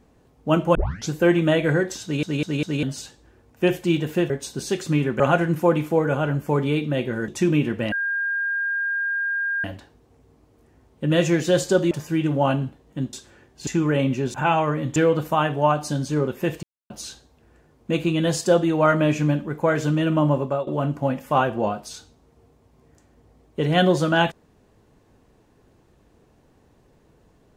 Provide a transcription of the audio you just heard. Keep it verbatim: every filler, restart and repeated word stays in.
one point to thirty megahertz, the, the, the, the fifty to fifty hertz, the six meter band, one forty-four to one forty-eight megahertz, two meter band. It measures S W to three to one and two ranges, power in zero to five watts and zero to fifty watts. Making an S W R measurement requires a minimum of about one point five watts. It handles a max